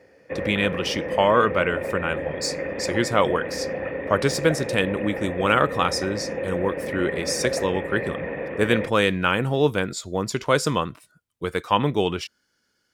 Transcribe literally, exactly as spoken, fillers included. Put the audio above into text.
to being able to shoot par or better for nine holes. So here's how it works. Participants attend weekly one-hour classes and work through a six-level curriculum. They then play in nine-hole events once or twice a month with a common goal to